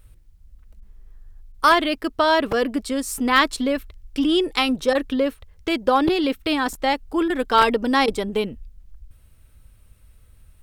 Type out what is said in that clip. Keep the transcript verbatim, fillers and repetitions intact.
हर इक भार वर्ग च snatch lift, clean and jerk lift ते दौनें लिफ्टें आस्तै कुल रिकार्ड बनाए जंदे न।